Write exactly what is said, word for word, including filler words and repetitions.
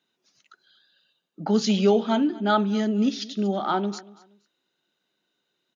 Gussie Johann nahm hier nicht nur ahnungslos